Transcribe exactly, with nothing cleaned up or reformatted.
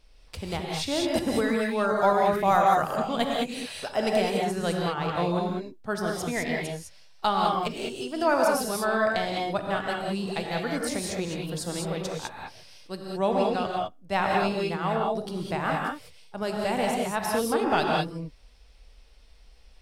connection where you were already far from. Like, and again, this is like my own personal experience. Um, and even though I was a swimmer and whatnot, like we, I never did strength training for swimming, which I, like growing up that way now, looking back, I'm like, that is absolutely mind-boggling.